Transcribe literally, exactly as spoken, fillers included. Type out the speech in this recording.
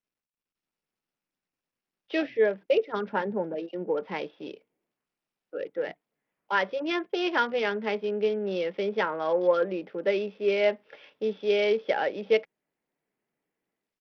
就是非常传统的英国菜系。对对。哇，今天非常非常开心跟你分享了我旅途的一些一些小一些